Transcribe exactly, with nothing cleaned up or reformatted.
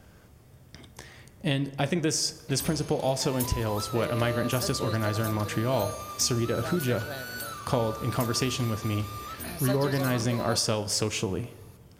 And I think this, this principle also entails what a migrant justice organizer in Montreal, Sarita Ahuja, called in conversation with me, reorganizing ourselves socially.